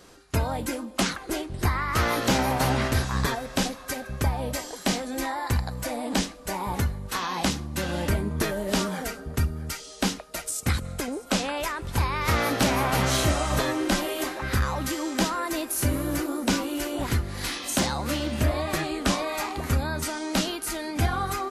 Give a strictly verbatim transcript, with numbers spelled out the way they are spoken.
Boy, you got me flying. I'll get it, baby. There's nothing that I wouldn't do. It's not the way I planned it. Show me how you want it to be. Tell me, baby, 'cause I need to know.